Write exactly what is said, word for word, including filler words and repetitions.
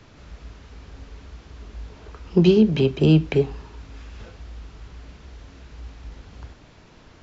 биби биби